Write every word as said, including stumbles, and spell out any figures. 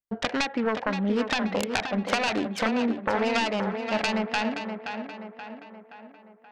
alternatiboko militante eta pentsalari Txomin Pobegaren erranetan,